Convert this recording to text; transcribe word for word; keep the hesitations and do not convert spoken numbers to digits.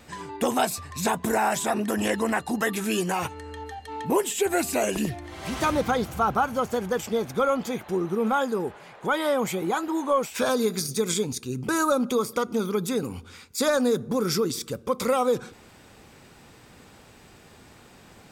to was zapraszam do niego na kubek wina. Bądźcie weseli. Witamy państwa bardzo serdecznie z gorących pól Grunwaldu. Kłaniają się Jan Długosz, Feliks Dzierżyński. Byłem tu ostatnio z rodziną. Ceny burżujskie, potrawy...